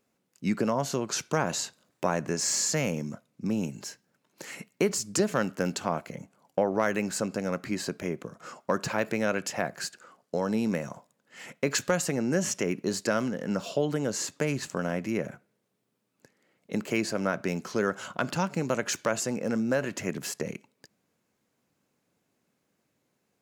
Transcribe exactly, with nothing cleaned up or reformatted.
you can also express by this same means. It's different than talking or writing something on a piece of paper or typing out a text or an email. Expressing in this state is done in holding a space for an idea. In case I'm not being clear, I'm talking about expressing in a meditative state.